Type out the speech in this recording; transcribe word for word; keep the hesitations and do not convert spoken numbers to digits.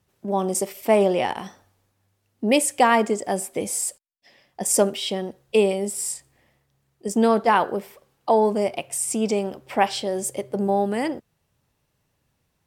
one is a failure. Misguided as this assumption is, there's no doubt with all the exceeding pressures at the moment,